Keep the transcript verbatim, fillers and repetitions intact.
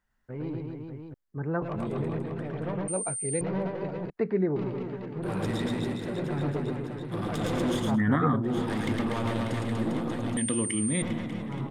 भाई मतलब अकेले नहीं मैं कह तो रहा हूँ, मतलब अकेले नहीं, वो कुत्ते के लिए वो पूरा जी जी जी जी। अच्छा से खाना चाहिए, तो अंडर ग्राउंड सुने साफ ना, करके वो बनते हैं। आईटी करवा के आते हैं वो कॉन्टिनेंटल होटल में।